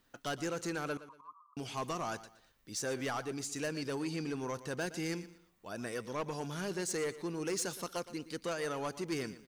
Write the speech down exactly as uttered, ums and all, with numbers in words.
قادرة على المحاضرات بسبب عدم استلام ذويهم لمرتباتهم، وأن إضرابهم هذا سيكون ليس فقط لانقطاع رواتبهم